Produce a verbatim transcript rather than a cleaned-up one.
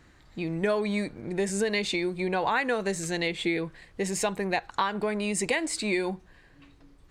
You know you this is an issue. You know I know this is an issue. This is something that I'm going to use against you.